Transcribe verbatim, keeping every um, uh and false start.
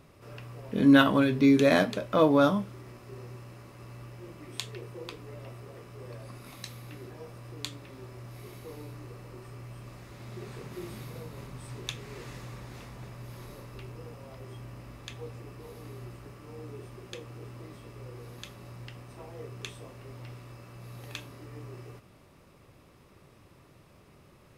Did not want to do that, but oh well.